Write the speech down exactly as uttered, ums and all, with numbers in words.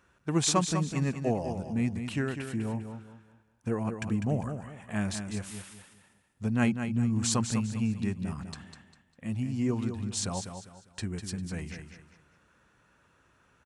There was something in it all that made the curate feel there ought to be more, as if the knight knew something he did not, and he yielded himself to its invasion.